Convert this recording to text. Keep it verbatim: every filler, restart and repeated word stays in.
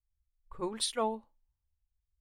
coleslaw